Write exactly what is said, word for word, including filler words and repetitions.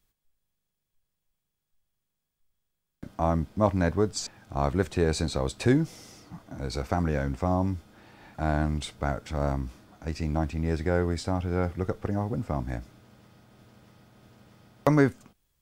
I'm Martin Edwards. I've lived here since I was two. It's a family-owned farm, and about um, eighteen, nineteen years ago we started to look at putting our wind farm here. When we've